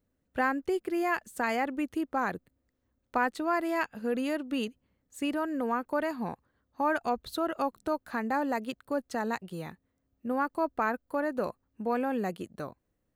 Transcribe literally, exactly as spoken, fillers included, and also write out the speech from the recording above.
ᱯᱨᱟᱱᱛᱤᱠ ᱨᱮᱭᱟᱜ ᱥᱟᱭᱟᱨᱵᱤᱛᱷᱤ ᱯᱟᱨᱠ, ᱯᱟᱪᱣᱟ ᱨᱮᱭᱟᱜ ᱦᱟᱹᱲᱭᱟᱹᱨ ᱵᱤᱨ ᱥᱤᱨᱚᱱ ᱱᱚᱣᱟ ᱠᱚᱨᱮ ᱦᱚᱸ ᱦᱚᱲ ᱚᱯᱥᱚᱨ ᱚᱠᱛᱚ ᱠᱷᱟᱸᱰᱟᱣ ᱞᱟᱹᱜᱤᱫ ᱠᱚ ᱪᱟᱞᱟᱜ ᱜᱮᱭᱟ ᱱᱚᱣᱟ ᱠᱚ ᱯᱟᱨᱠ ᱠᱚᱨᱮ ᱫᱚ ᱵᱚᱞᱚᱱ ᱞᱟᱹᱜᱤᱫ ᱫᱚ ᱾